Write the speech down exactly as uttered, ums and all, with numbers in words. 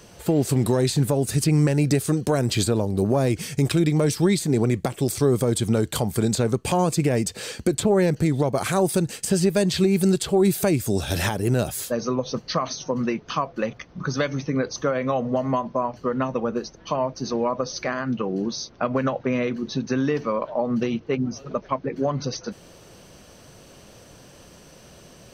Fall from grace involved hitting many different branches along the way, including most recently when he battled through a vote of no confidence over Partygate. But Tory M P Robert Halfon says eventually even the Tory faithful had had enough. There's a loss of trust from the public because of everything that's going on one month after another, whether it's the parties or other scandals, and we're not being able to deliver on the things that the public want us to